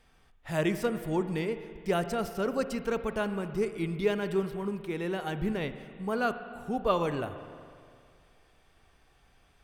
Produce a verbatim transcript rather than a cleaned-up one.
Harrison फोर्डने त्याच्या सर्व चित्रपटांमध्ये इंडियाना जोन्स म्हणून केलेला अभिनय मला खूप आवडला.